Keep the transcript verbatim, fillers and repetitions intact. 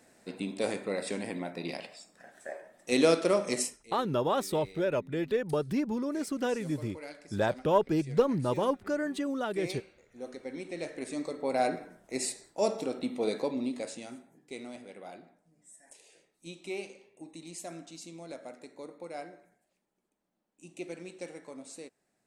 distintas exploraciones en materiales. El otro es આ નવા software અપડેટે બધી ભૂલોને સુધારી દીધી. લેપટોપ એકદમ નવા ઉપકરણ જેવું લાગે છે. Lo que permite la expresión corporal es otro tipo de comunicación que no es verbal y que utiliza muchísimo la parte corporal y que permite reconocer